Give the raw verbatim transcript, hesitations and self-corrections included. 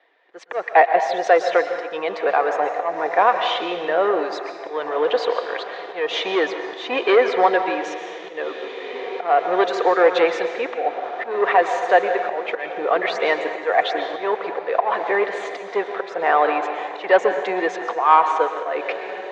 This book, as soon as I started digging into it, I was like, oh my gosh, she knows people in religious orders. You know, she is she is one of these, you know, uh, religious order adjacent people who has studied the culture and who understands that these are actually real people. They all have very distinctive personalities. She doesn't do this gloss of like,